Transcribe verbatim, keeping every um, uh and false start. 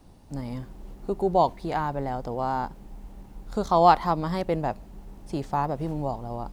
ไหนอะคือกูบอก พี อาร์ ไปแล้วแต่ว่าคือเขาอะทำมาให้เป็นแบบสีฟ้าแบบที่มึงบอกแล้วอะ